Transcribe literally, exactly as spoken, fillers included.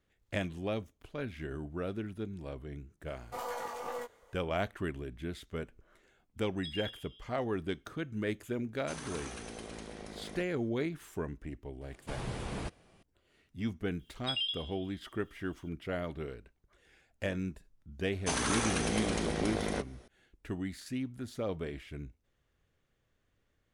and love pleasure rather than loving God. They'll act religious, but they'll reject the power that could make them godly. Stay away from people like that. You've been taught the Holy Scripture from childhood, and they have given you the wisdom to receive the salvation